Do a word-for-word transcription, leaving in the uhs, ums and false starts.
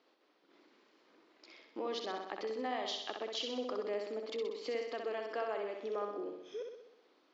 Можно. А ты знаешь, а почему, когда я смотрю, все я с тобой разговаривать не могу?